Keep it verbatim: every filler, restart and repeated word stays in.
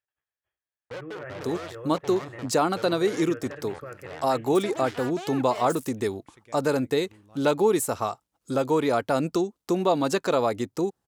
ಮತ್ತು ಜಾಣತನವೇ ಇರುತ್ತಿತ್ತು. ಆ ಗೋಲಿ ಆಟವು ತುಂಬ ಆಡುತ್ತಿದ್ದೆವು. ಅದರಂತೆ ಲಗೋರಿ ಸಹ. ಲಗೋರಿ ಆಟ ಅಂತೂ ತುಂಬ ಮಜಕರವಾಗಿತ್ತು.